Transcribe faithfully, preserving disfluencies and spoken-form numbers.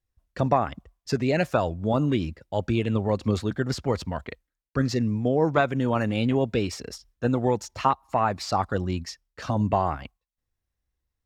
combined. So the N F L, one league, albeit in the world's most lucrative sports market, brings in more revenue on an annual basis than the world's top five soccer leagues combined.